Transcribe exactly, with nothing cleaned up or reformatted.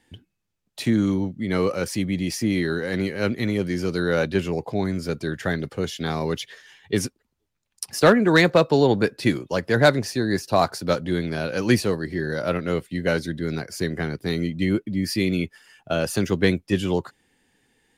to, you know, a C B D C or any any of these other uh, digital coins that they're trying to push now, which is starting to ramp up a little bit too. Like they're having serious talks about doing that, at least over here. I don't know if you guys are doing that same kind of thing. Do you, do you see any uh, central bank digital